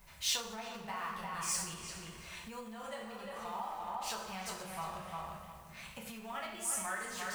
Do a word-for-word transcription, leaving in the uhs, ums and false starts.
She'll write you back and be sweet. You'll know that when you call, she'll answer the phone. If you want to be smart as your